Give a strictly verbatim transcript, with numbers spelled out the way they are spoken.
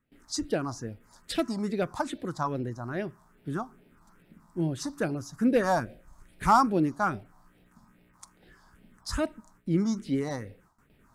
쉽지 않았어요. 첫 이미지가 팔십 퍼센트 자원되잖아요. 그죠? 어, 쉽지 않았어요. 근데 가만 보니까 첫 이미지에